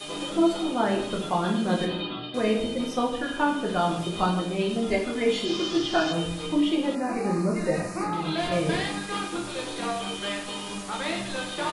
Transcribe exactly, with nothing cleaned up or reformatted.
Most polite but fond mother waited to consult her confidants upon the name and decorations of the child, whom she had not even looked at for many days.